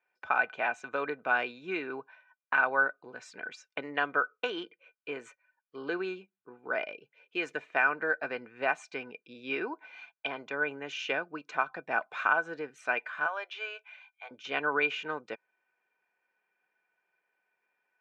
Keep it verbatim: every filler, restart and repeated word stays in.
podcasts voted by you, our listeners. And number eight is Louis Ray. He is the founder of Investing You. And during this show, we talk about positive psychology and generational differences.